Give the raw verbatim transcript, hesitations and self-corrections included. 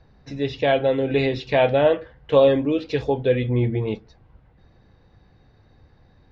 تیزش کردن و لهش کردن تا امروز که خب دارید میبینید.